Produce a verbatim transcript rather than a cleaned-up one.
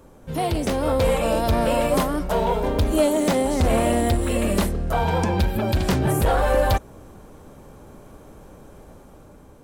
Pain is over. Yeah. My sorrow.